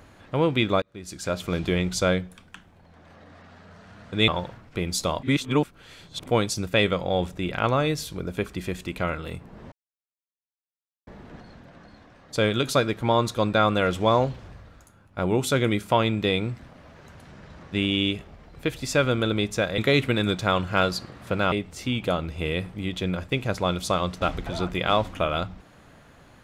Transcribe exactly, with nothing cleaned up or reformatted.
and will be likely successful in doing so. And the being stopped. We should off points in the favour of the Allies with a fifty fifty currently. So it looks like the command's gone down there as well. Uh, we're also going to be finding the fifty-seven millimeter engagement in the town has, for now, a T-gun here. Eugen, I think, has line of sight onto that because of the Aufklärer.